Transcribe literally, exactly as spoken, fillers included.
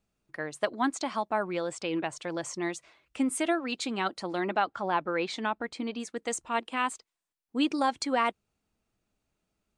that wants to help our real estate investor listeners consider reaching out to learn about collaboration opportunities with this podcast. We'd love to add